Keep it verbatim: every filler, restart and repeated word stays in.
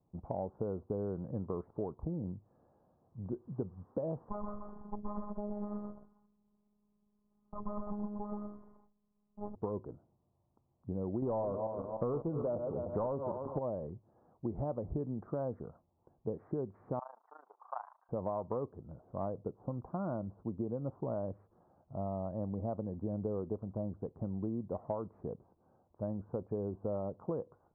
And Paul says there in, in verse fourteen, the, the best broken. You know, we are earthen vessels, jars of clay. We have a hidden treasure that should shine through the cracks of our brokenness, right? But sometimes we get in the flesh uh, and we have an agenda or different things that can lead to hardships, things such as uh, clicks.